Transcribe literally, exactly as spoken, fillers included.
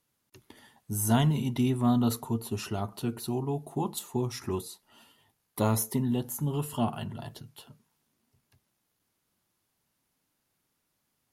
Seine Idee war das kurze Schlagzeug-Solo kurz vor Schluss, das den letzten Refrain einleitet.